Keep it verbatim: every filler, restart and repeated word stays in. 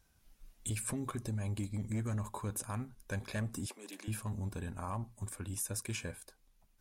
Ich funkelte mein Gegenüber noch kurz an, dann klemmte ich mir die Lieferung unter den Arm und verließ das Geschäft.